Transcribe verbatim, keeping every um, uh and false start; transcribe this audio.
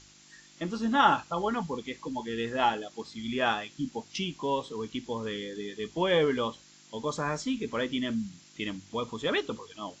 Entonces nada, está bueno porque es como que les da la posibilidad a equipos chicos o equipos de, de, de pueblos o cosas así que por ahí tienen, tienen buen funcionamiento, porque no,